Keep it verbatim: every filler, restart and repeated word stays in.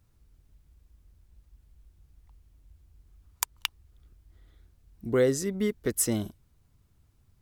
Borɔdze bi petse .